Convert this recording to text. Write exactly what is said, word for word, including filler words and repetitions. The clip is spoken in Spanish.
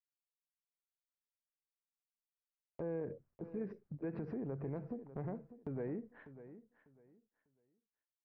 Eh, sí, de hecho sí, la atinaste. Ajá, desde ahí.